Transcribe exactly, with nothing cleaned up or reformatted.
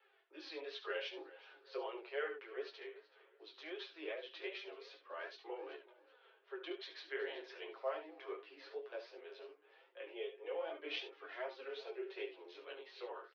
This indiscretion, so uncharacteristic, was due to the agitation of a surprised moment, for Duke's experience had inclined him to a peaceful pessimism, and he had no ambition for hazardous undertakings of any sort.